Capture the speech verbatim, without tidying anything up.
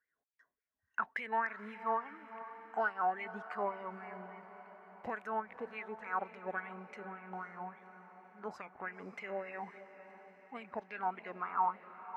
Appena arrivo, oh, le dico, perdon per il ritardo, veramente, non lo so, probabilmente ho è imperdonabile, ma